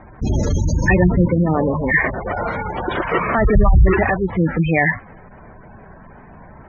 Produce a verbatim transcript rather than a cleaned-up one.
I don't think they know I'm in here. I could log into everything from here.